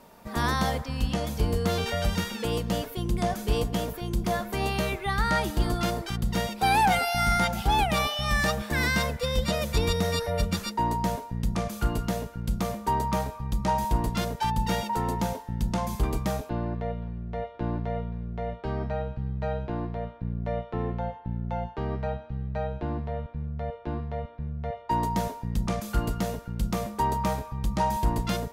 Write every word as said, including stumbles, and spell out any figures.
How do you do? Baby finger, baby finger, where are you? Here I am, here I am, how do you do?